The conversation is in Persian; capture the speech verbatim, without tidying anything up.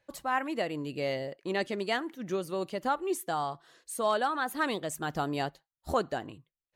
برمی دارین دیگه. اینا که میگم تو جزوه و کتاب نیستا، سوالا هم از همین قسمت ها میاد، خود دانین.